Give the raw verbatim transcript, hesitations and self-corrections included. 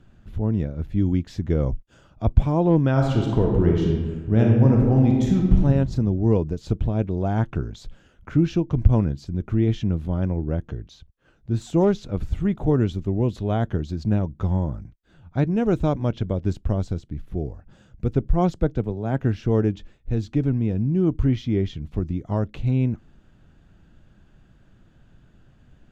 California a few weeks ago. Apollo Masters Corporation ran one of only two plants in the world that supplied lacquers, crucial components in the creation of vinyl records. The source of three-quarters of the world's lacquers is now gone. I'd never thought much about this process before, but the prospect of a lacquer shortage has given me a new appreciation for the arcane